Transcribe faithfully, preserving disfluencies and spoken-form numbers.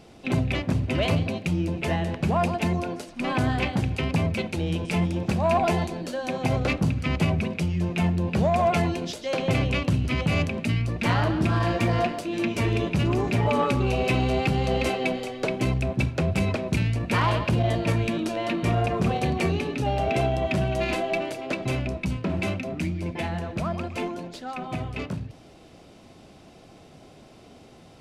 When you give that wonderful smile, it makes me fall in love with you more each day. Am I that easy to forget? I can remember when we met. Really got a wonderful charm.